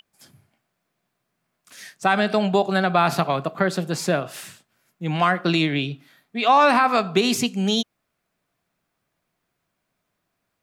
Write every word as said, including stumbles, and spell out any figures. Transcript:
Sa amin itong book na nabasa ko, The Curse of the Self, ni Mark Leary, we all have a basic need